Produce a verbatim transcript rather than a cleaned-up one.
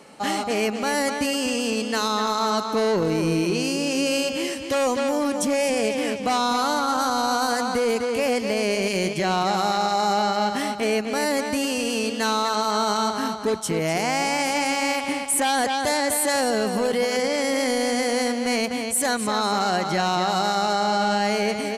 ए Medina कोई तो मुझे बांध के ले जा, ए मदीना कुछ ऐसा तसव्वुर में समा जाए।